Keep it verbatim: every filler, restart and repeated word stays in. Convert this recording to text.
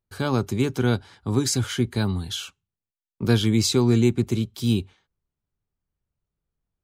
Хал от ветра высохший камыш. Даже веселый лепет реки